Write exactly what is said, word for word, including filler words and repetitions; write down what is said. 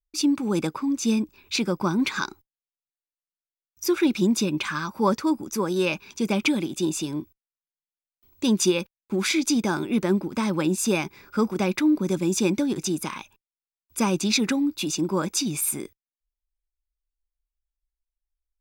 心部位的空间是个广场。苏瑞品检查或脱骨作业就在这里进行，并且古事记等日本古代文献和古代中国的文献都有记载，在集市中举行过祭祀。